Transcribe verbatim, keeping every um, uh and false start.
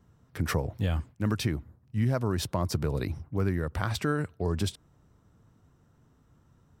control. Yeah. Number two, you have a responsibility, whether you're a pastor or just